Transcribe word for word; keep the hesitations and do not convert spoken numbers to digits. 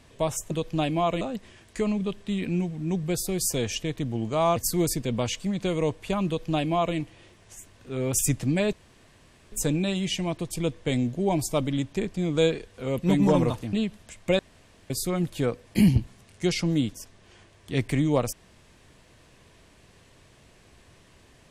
Pastaj do të na marrë. Kjo nuk do të nuk, nuk besoj se shteti bullgar, mësuesit e Bashkimit Evropian do të na marrin uh, si të me se ne ishim ato cilët penguam stabilitetin dhe uh, penguam rrëftim. Ne besojmë që kjo shumicë e krijuar